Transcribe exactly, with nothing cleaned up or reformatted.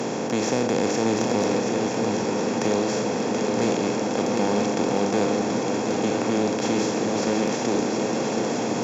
Beside the accessories or tails make it a point to order equine cheese sandwich too.